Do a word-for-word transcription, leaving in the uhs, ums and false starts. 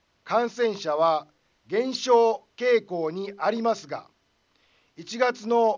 感染者は減少傾向にありますが、いちがつの